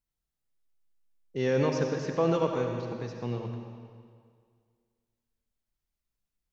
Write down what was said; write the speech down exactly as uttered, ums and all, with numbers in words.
Et euh, non, c'est pas, c'est pas en Europe, hein, je me suis trompé, c'est pas en Europe.